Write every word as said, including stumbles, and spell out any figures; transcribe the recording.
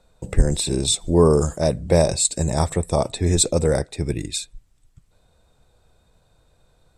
appearances were, at best, an afterthought to his other activities.